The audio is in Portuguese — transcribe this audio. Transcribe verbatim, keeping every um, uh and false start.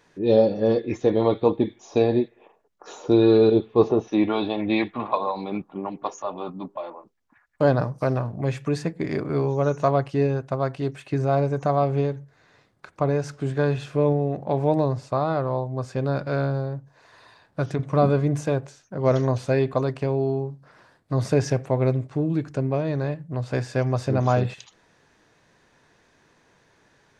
É, é, isso é mesmo aquele tipo de série que se fosse a sair hoje em dia provavelmente não passava do pilot. Pois não, pois não. Mas por isso é que eu, eu agora estava aqui a, estava aqui a pesquisar, até estava a ver que parece que os gajos vão ou vão lançar ou alguma cena a, a temporada vinte e sete. Agora não sei qual é que é o. Não sei se é para o grande público também, né? Não sei se é uma cena Sim, sim. mais.